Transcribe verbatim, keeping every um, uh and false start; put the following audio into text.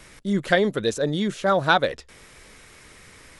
You came for this, and you shall have it.